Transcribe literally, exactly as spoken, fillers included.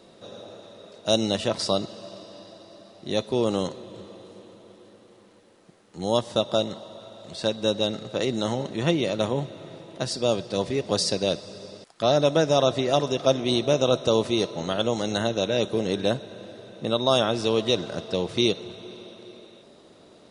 أن شخصا يكون موفقا مسددا فإنه يهيئ له أسباب التوفيق والسداد. قال بذر في أرض قلبه بذر التوفيق، ومعلوم أن هذا لا يكون إلا من الله عز وجل التوفيق